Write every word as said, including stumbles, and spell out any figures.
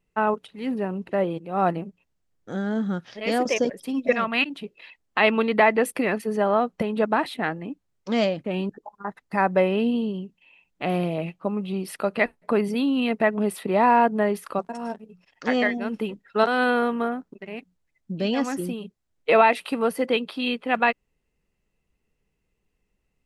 tá utilizando para ele. Olha, Aham. É, nesse eu tempo sei que. assim, É, geralmente a imunidade das crianças ela tende a baixar, né? é, Tende a ficar bem, é, como diz, qualquer coisinha, pega um resfriado na escola, a é, garganta inflama, né? bem Então, assim. assim, eu acho que você tem que trabalhar